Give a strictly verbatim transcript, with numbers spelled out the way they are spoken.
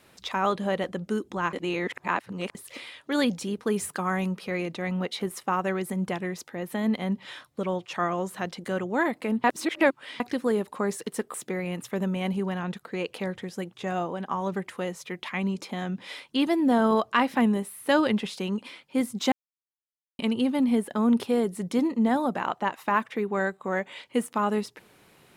childhood at the bootblack of the aircraft, this really deeply scarring period during which his father was in debtor's prison and little Charles had to go to work. And effectively, of course, it's an experience for the man who went on to create characters like Joe and Oliver Twist or Tiny Tim, even though I find this so interesting, his and even his own kids didn't know about that factory work or his father's